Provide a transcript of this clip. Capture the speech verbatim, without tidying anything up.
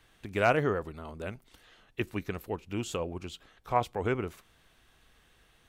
to get out of here every now and then, if we can afford to do so, which is cost prohibitive.